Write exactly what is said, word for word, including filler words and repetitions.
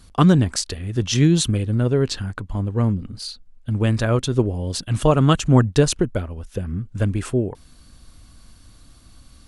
On the next day, the Jews made another attack upon the Romans, and went out of the walls and fought a much more desperate battle with them than before.